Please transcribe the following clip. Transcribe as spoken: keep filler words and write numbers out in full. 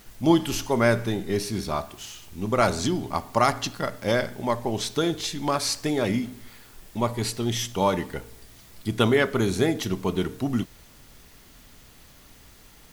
Muitos cometem esses atos. No Brasil, a prática é uma constante, mas tem aí uma questão histórica, que também é presente no poder público.